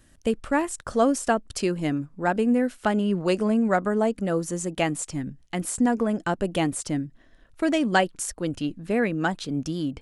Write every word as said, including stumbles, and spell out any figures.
They pressed close up to him, rubbing their funny, wiggling rubber-like noses against him and snuggling up against him, for they liked Squinty very much indeed.